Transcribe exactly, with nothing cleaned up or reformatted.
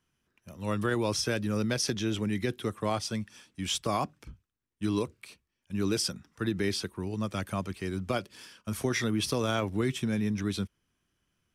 Yeah, Lauren, very well said. You know, the message is when you get to a crossing, you stop, you look, and you listen. Pretty basic rule, not that complicated. But unfortunately, we still have way too many injuries and